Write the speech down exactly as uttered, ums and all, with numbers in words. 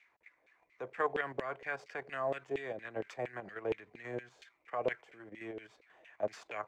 The program broadcasts technology and entertainment-related news, product reviews, and stock